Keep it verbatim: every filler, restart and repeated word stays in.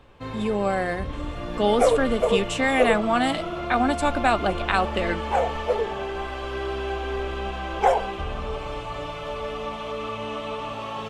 your goals for the future, and I want to I want to talk about like out there.